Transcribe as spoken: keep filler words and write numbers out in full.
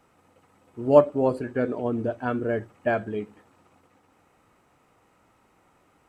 What was written on the Amrit tablet?